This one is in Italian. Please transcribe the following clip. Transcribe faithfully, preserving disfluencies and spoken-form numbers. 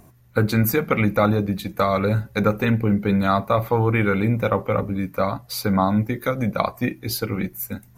L'Agenzia per l'Italia Digitale è da tempo impegnata a favorire l'interoperabilità semantica di dati e servizi.